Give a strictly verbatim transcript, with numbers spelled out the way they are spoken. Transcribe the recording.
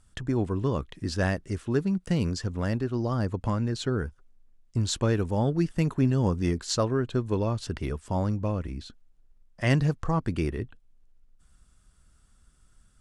to be overlooked is that if living things have landed alive upon this earth, in spite of all we think we know of the accelerative velocity of falling bodies, and have propagated,